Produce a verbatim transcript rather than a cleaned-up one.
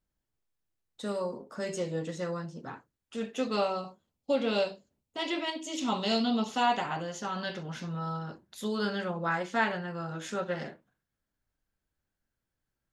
就可以解决这些问题吧。就这个或者在这边机场没有那么发达的，像那种什么租的那种 WiFi 的那个设备，